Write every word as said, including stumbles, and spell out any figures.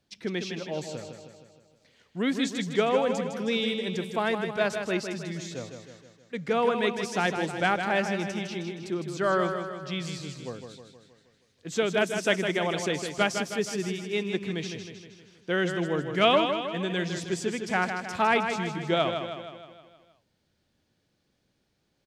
commission also. Ruth is to go and to glean and to find the best place to do so. To go and make disciples, baptizing and teaching to observe Jesus' words. And so that's the second thing I want to say, specificity in the commission. There is the word go, and then there's a specific task tied to the go.